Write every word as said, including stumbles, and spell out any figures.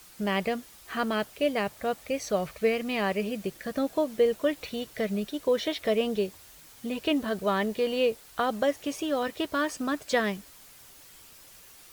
Madam, हम आपके laptop के सॉफ़्टवेयर में आ रही दिक्कतों को बिल्कुल ठीक करने की कोशिश करेंगे, लेकिन भगवान के लिए आप बस किसी और के पास मत जाएँ।